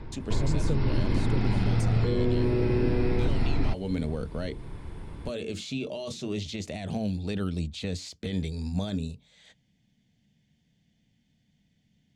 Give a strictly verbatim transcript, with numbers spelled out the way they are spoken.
super successful. I don't need my woman to work, right? But if she also is just at home, literally just spending money,